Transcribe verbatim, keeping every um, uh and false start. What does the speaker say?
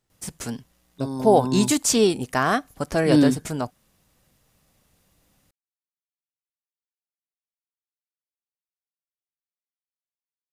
스푼 넣고 어. 이 주치니까 버터를 음. 여덟 스푼 넣고